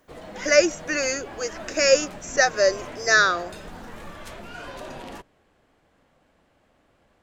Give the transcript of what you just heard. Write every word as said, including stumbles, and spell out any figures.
Place blue with K seven now.